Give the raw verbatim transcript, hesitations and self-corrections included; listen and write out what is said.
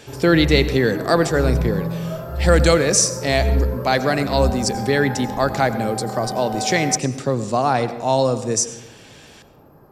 thirty day period, arbitrary length period. Herodotus, uh, by running all of these very deep archive nodes across all of these chains, can provide all of this